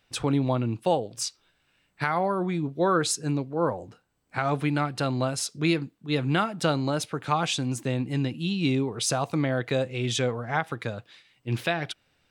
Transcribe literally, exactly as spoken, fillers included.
twenty-one unfolds. How are we worse in the world? How have we not done less? We have we have not done less precautions than in the E U or South America, Asia, or Africa. In fact,